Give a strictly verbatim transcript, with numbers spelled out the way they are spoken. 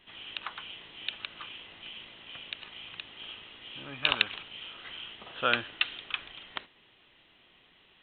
There we have it. So